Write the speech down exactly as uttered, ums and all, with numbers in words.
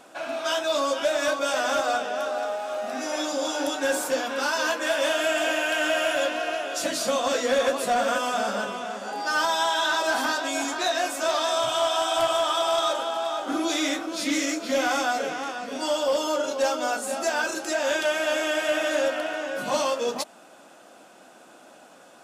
منو ببر مونس منه چشای تن مرهمی بذار روی این جیگر مردم از درده